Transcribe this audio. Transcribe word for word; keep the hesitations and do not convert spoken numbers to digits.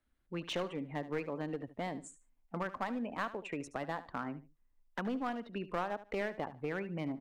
We children had wriggled under the fence and were climbing the apple trees by that time, and we wanted to be brought up there that very minute.